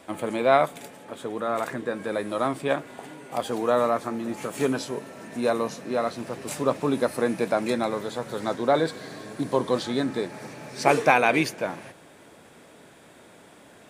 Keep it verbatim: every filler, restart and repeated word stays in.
La enfermedad, asegurar a la gente ante la ignorancia, asegurar a las administraciones y a, los, y a las infraestructuras públicas frente también a los desastres naturales y, por consiguiente, salta a la vista